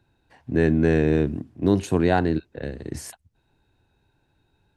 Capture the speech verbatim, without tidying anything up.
ن- ن- ننشر يعني ال- الس-